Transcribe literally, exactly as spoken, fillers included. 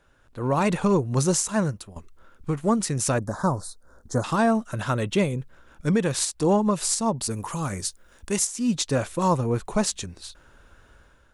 The ride home was a silent one, but once inside the house, Jehiel and Hannah Jane, amid a storm of sobs and cries, besieged their father with questions.